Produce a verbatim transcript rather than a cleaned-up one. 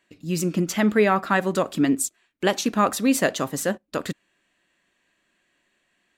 Using contemporary archival documents, Bletchley Park's research officer, Doctor